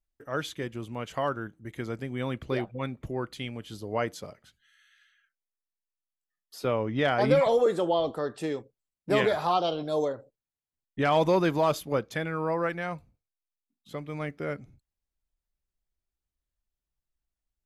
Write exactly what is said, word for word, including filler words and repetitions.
our schedule is much harder because I think we only play yeah. one poor team, which is the White Sox. So yeah, and they're you, always a wild card too. They'll yeah. get hot out of nowhere. Yeah, although they've lost what ten in a row right now, something like that.